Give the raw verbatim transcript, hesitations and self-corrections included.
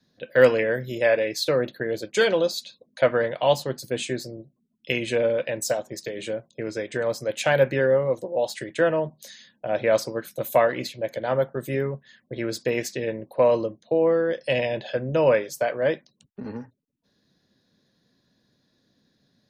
Earlier, he had a storied career as a journalist, covering all sorts of issues in Asia and Southeast Asia. He was a journalist in the China Bureau of the Wall Street Journal. Uh, he also worked for the Far Eastern Economic Review, where he was based in Kuala Lumpur and Hanoi. Is that right? Mm-hmm.